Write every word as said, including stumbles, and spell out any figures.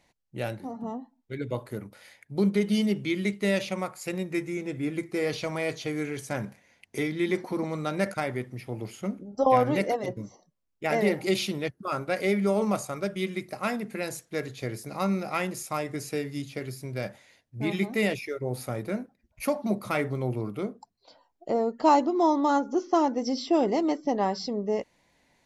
Yani Hı hı. böyle bakıyorum. Bu dediğini birlikte yaşamak, senin dediğini birlikte yaşamaya çevirirsen evlilik kurumunda ne kaybetmiş olursun? Doğru, Yani ne kaybın? evet. Yani diyelim ki Evet. eşinle şu anda evli olmasan da birlikte aynı prensipler içerisinde, aynı, aynı saygı, sevgi içerisinde Hı hı. birlikte yaşıyor olsaydın çok mu kaybın olurdu? Eee, kaybım olmazdı. Sadece şöyle, mesela şimdi